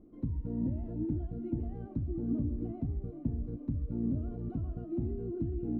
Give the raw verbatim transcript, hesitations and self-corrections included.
There's nothing else to compare. The thought of you leaving